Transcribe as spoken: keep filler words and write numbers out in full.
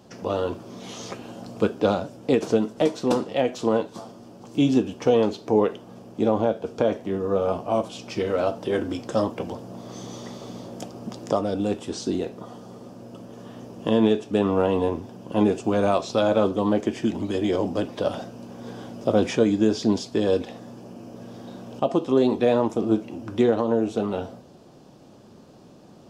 line. But uh, it's an excellent, excellent, easy to transport. You don't have to pack your uh, office chair out there to be comfortable. Thought I'd let you see it. And it's been raining and it's wet outside. I was going to make a shooting video, but uh, thought I'd show you this instead. I'll put the link down for the deer hunters and the